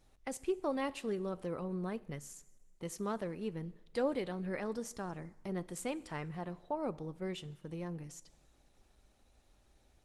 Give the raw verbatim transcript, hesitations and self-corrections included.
As people naturally love their own likeness, this mother even doted on her eldest daughter and at the same time had a horrible aversion for the youngest.